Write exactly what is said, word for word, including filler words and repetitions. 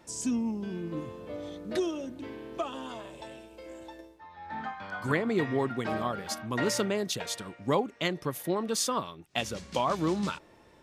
soon. Goodbye. Grammy Award-winning artist Melissa Manchester wrote and performed a song as a barroom mouse.